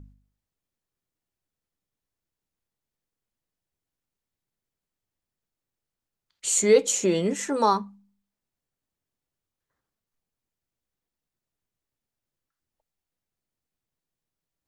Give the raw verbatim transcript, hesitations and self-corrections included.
学群是吗？